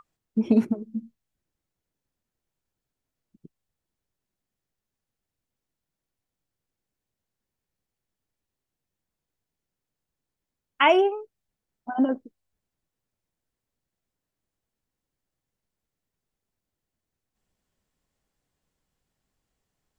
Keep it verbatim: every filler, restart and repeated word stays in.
Hay, bueno,